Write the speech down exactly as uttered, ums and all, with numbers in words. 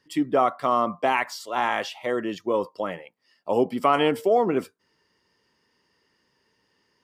youtube.com backslash Heritage Wealth Planning. I hope you find it informative.